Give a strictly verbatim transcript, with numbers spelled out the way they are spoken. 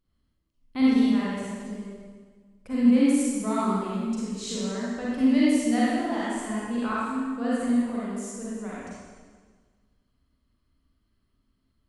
And he had accepted, convinced wrongly, to be sure, but convinced nevertheless that the offer was in accordance with right.